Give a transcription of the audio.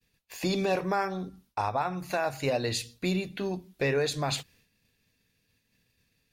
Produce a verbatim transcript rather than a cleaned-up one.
Zimmermann avanza hacia el espíritu pero es más